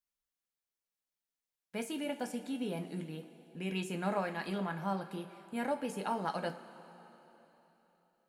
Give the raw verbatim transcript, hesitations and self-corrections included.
Vesi virtasi kivien yli, lirisi noroina ilman halki ja ropisi alla odot.